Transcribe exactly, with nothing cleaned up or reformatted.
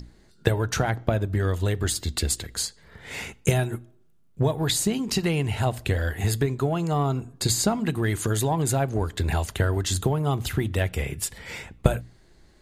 that were tracked by the Bureau of Labor Statistics. And what we're seeing today in healthcare has been going on to some degree for as long as I've worked in healthcare, which is going on three decades. But